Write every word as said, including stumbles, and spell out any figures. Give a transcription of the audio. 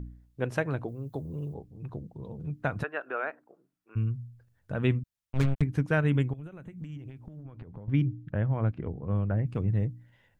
Ngân sách là cũng cũng cũng cũng, cũng tạm chấp nhận được ấy. Ừ. Tại vì mình thực, thực ra thì mình cũng rất là thích đi những cái khu mà kiểu có Vin đấy, hoặc là kiểu ờ, đấy kiểu như thế.